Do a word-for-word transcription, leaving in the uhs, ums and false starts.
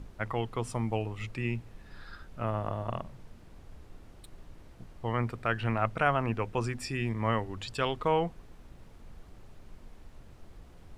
nakoľko som bol vždy, uh, poviem to tak, že naprávaný do pozícií mojou učiteľkou,